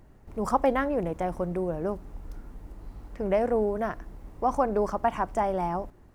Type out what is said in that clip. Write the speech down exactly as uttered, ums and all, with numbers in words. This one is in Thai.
หนูเข้าไปนั่งอยู่ในใจคนดูเหรอลูกถึงได้รู้น่ะว่าคนดูเขาประทับใจแล้ว